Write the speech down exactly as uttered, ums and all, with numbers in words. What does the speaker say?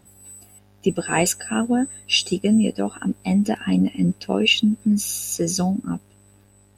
Die Breisgauer stiegen jedoch am Ende einer enttäuschenden Saison ab.